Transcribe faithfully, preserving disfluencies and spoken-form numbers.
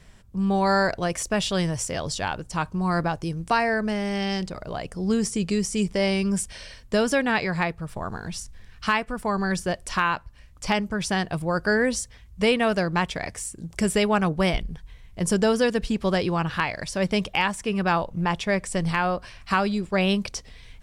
more like, especially in the sales job, talk more about the environment or like loosey-goosey things. Those are not your high performers. High performers that top ten percent of workers, they know their metrics because they want to win. And so those are the people that you want to hire. So I think asking about metrics and how, how you ranked